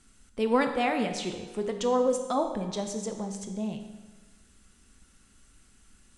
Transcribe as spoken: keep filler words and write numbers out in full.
They weren't there yesterday, for the door was open just as it was today.